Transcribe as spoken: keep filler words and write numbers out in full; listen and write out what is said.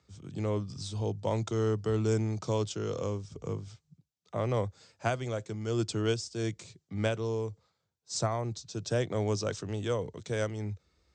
you know, this whole bunker Berlin culture of, of I don't know, having like a militaristic metal sound to techno was like, for me, yo, okay, I mean,